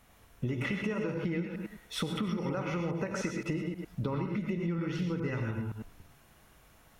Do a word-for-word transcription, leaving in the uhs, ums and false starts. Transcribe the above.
Les critères de Hill sont toujours largement acceptés dans l'épidémiologie moderne.